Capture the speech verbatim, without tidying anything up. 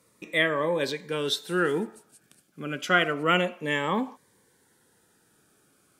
arrow as it goes through. I'm going to try to run it now.